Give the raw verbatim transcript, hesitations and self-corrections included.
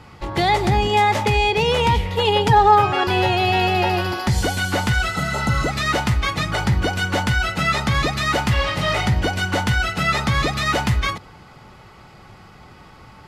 कन्हैया तेरी अखियों ने